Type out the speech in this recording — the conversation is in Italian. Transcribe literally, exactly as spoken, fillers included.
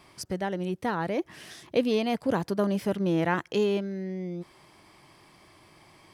ospedale militare e viene curato da un'infermiera. E, mh,